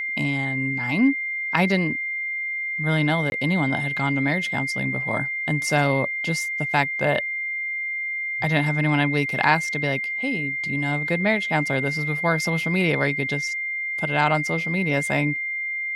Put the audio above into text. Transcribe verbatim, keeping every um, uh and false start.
nine. I didn't really know that anyone that had gone to marriage counseling before. And so just the fact that I didn't have anyone we could ask to be like, hey, do you know of a good marriage counselor? This was before social media where you could just put it out on social media saying,